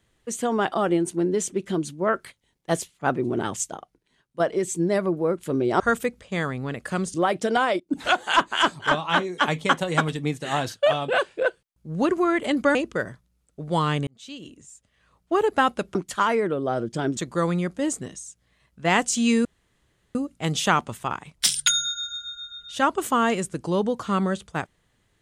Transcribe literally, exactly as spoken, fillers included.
I always tell my audience, when this becomes work, that's probably when I'll stop. But it's never worked for me. I'm perfect pairing when it comes to... Like tonight. Well, I, I can't tell you how much it means to us. Um, Woodward and burnt paper, wine and cheese. What about the... I'm tired a lot of times. ...to growing your business? That's you and Shopify. Shopify is the global commerce platform